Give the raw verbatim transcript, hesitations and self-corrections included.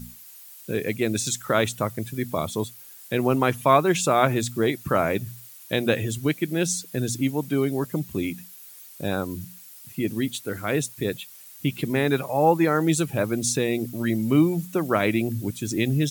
Again, this is Christ talking to the apostles. And when my Father saw his great pride and that his wickedness and his evil doing were complete, um, he had reached their highest pitch, he commanded all the armies of heaven, saying, remove the writing which is in his